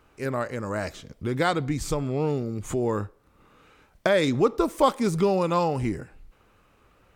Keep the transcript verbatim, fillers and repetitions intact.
in our interaction. There got to be some room for, hey, what the fuck is going on here?